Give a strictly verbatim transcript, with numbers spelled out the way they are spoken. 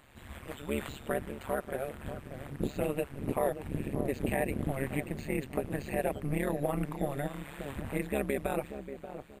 is we've spread the tarp out so that the tarp is catty cornered. You can see he's putting his head up near one corner. He's going to be about a